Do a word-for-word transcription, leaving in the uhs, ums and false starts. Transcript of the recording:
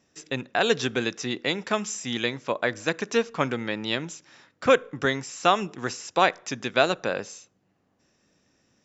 An eligibility income ceiling for executive condominiums could bring some respite to developers.